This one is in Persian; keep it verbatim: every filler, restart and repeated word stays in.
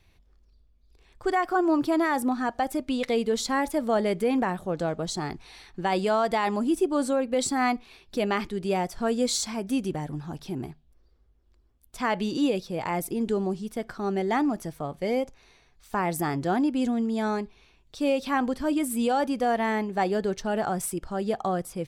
کودکان ممکنه از محبت بی قید و شرط والدین برخوردار باشن و یا در محیطی بزرگ بشن که محدودیت‌های شدیدی بر اون حاکمه. طبیعیه که از این دو محیط کاملا متفاوت فرزندانی بیرون میان که کمبودهای زیادی دارن و یا دچار آسیب‌های عاطفی